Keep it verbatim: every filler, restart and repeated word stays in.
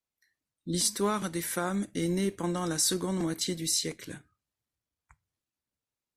L'histoire des femmes est née pendant la seconde moitié du siècle.